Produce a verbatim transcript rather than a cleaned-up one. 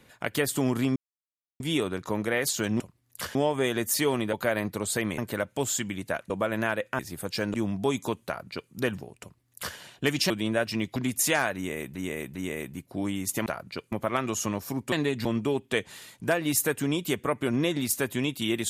ha chiesto un rinvio del congresso e nuove elezioni da convocare entro sei mesi, anche la possibilità di balenare anzi facendo di un boicottaggio del voto. Le vicende di indagini giudiziarie di, di, di cui stiamo parlando sono frutto di vicende condotte dagli Stati Uniti, e proprio negli Stati Uniti ieri